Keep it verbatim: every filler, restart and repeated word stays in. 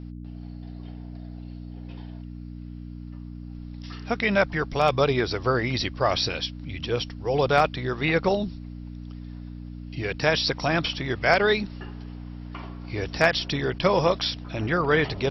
Hooking up your Plow Buddy is a very easy process. You just roll it out to your vehicle, you attach the clamps to your battery, you attach to your tow hooks, and you're ready to get